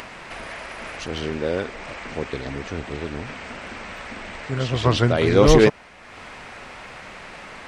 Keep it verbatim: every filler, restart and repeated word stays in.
Pues sesenta, pues tenía muchos entonces, ¿no? Tiene sesenta y dos y